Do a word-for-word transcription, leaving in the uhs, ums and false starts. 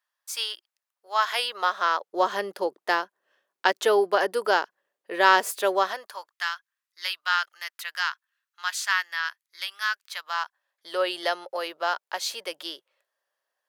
ꯁꯤ ꯋꯥꯍꯩ ꯃꯍꯥ ꯋꯥꯍꯟꯊꯣꯛꯇ, ꯑꯆꯧꯕ ꯑꯗꯨꯒ ꯔꯥꯁꯇ꯭ꯔ ꯋꯥꯍꯟꯊꯣꯛꯇ, ꯂꯩꯕꯥꯛ ꯅꯠꯇ꯭ꯔꯒ ꯃꯁꯥꯅ ꯂꯩꯉꯥꯛꯆꯕ ꯂꯣꯏꯂꯝ ꯑꯣꯏꯕ ꯑꯁꯤꯗꯒꯤ